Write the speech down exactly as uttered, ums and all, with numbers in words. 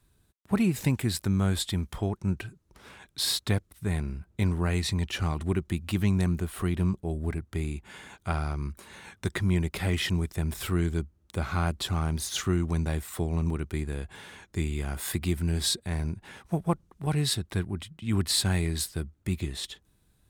What do you think is the most important step then in raising a child? Would it be giving them the freedom, or would it be um, the communication with them through the, the hard times, through when they've fallen? Would it be the the uh, forgiveness? And what what what is it that would you would say is the biggest?